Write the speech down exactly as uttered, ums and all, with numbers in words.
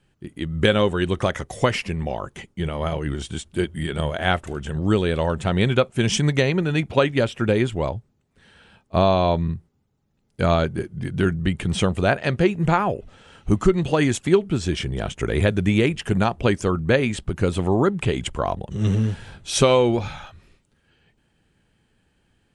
he bent over. He looked like a question mark, you know, how he was just, you know, afterwards and really had a hard time. He ended up finishing the game, and then he played yesterday as well. Um, uh, there'd be concern for that. And Peyton Powell, who couldn't play his field position yesterday, had the D H, could not play third base because of a rib cage problem. Mm-hmm. So